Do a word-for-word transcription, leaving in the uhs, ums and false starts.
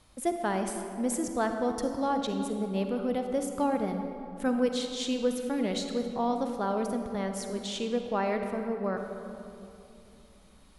His advice, Missus Blackwell took lodgings in the neighborhood of this garden, from which she was furnished with all the flowers and plants which she required for her work.